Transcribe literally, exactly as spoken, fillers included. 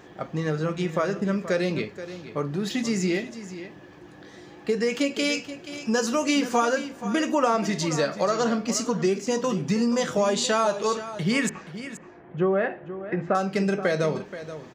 अपनी नज़रों की हिफाजत फिर हम करेंगे। और दूसरी चीज़ ये कि देखें कि नज़रों की हिफाजत बिल्कुल आम सी चीज़ है, और अगर हम किसी को देखते हैं तो दिल में ख्वाहिशात और हिर्स जो है इंसान के अंदर पैदा हो